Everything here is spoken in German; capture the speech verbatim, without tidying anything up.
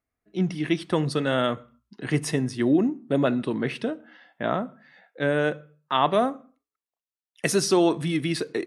in die Richtung so einer Rezension, wenn man so möchte, ja, äh, aber es ist so, wie, wie es